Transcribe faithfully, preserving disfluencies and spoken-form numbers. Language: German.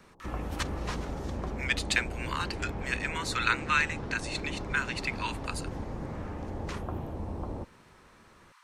Mit Tempomat wird mir immer so langweilig, dass ich nicht mehr richtig aufpasse.